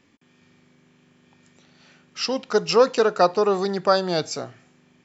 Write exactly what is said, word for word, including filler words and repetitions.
шутка джокера которую вы не поймете